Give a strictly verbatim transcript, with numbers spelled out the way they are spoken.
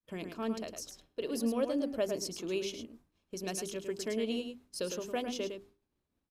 current context, but it was more than the present situation. His message of fraternity, social friendship,